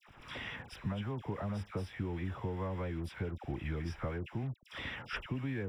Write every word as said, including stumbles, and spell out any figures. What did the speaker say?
S manželkou Anastáciou vychovávajú dcerku Jelisaletu, študuje